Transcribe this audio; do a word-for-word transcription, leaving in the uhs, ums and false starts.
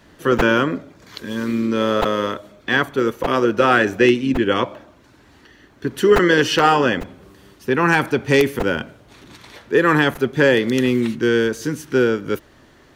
for them, and uh, after the father dies, they eat it up. Petur Mishalem, so they don't have to pay for that. They don't have to pay, meaning the since the, the